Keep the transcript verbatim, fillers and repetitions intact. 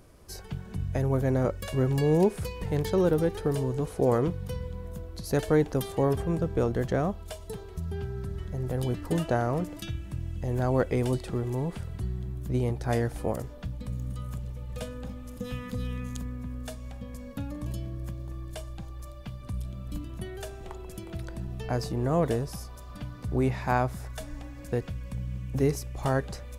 And we're gonna remove, pinch a little bit to remove the form, to separate the form from the builder gel. And then we pull down, and now we're able to remove the entire form. As you notice, we have the this part